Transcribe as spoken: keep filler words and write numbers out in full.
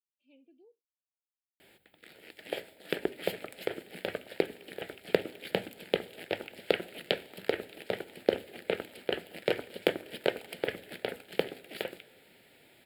Hint दूं?